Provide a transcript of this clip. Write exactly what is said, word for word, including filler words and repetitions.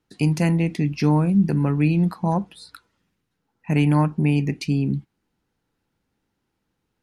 Intended to join the Marine Corps had he not made the team.